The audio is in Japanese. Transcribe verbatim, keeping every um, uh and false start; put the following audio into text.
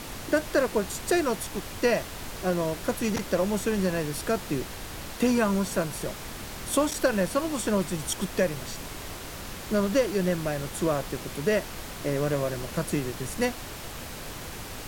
だったらこれちっちゃいのを作ってあの担いでいったら面白いんじゃないですかっていう提案をしたんですよ。そうしたらね、その年のうちに作ってありました。なのでよねんまえのツアーということで、えー、我々も担いでですね、